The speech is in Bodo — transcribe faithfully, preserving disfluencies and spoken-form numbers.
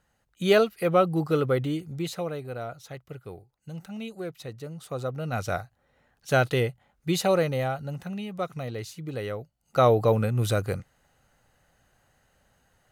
येल्प एबा गुगोल बायदि बिसावरायगोरा साइटफोरखौ नोंथांनि वेबसाइटजों सरजाबनो नाजा, जाहाथे बिसावरायनाया नोंथांनि बाख्नाय लाइसि बिलाइयाव गाव-गावनो नुजागोन।